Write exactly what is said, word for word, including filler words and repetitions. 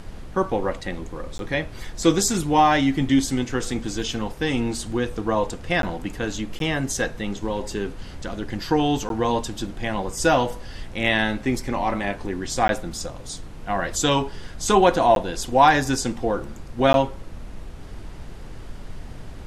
purple rectangle grows, okay? So this is why you can do some interesting positional things with the relative panel, because you can set things relative to other controls or relative to the panel itself, and things can automatically resize themselves. All right, so, so what to all this? Why is this important? Well,